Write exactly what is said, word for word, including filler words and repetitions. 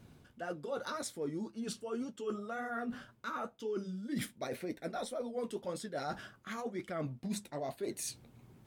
that God has for you is for you to learn how to live by faith. And that's why we want to consider how we can boost our faith.